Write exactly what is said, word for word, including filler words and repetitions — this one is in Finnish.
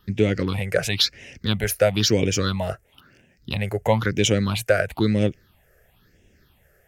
työkaluihin käsiksi, millä pystytään visualisoimaan ja niin kuin konkretisoimaan sitä, että kuinka